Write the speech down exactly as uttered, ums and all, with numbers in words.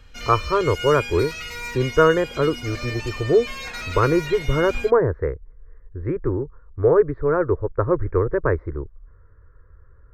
আশা নকৰাকৈ ইণ্টাৰনেট আৰু ইউটিলিটিসমূহ বাণিজ্যিক ভাড়াত সোমাই আছে, যিটো মই বিচৰাৰ দুসপ্তাহৰ ভিতৰতে পাইছিলোঁ।